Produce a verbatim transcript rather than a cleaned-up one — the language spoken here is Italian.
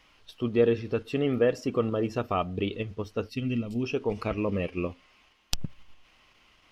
Studia recitazione in versi con Marisa Fabbri e impostazione della voce con Carlo Merlo.